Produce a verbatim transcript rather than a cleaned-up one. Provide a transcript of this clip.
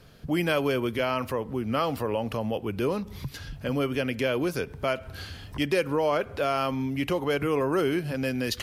We know where we're going for. We've known for a long time what we're doing and where we're going to go with it. But you're dead right. Um, you talk about Uluru and then there's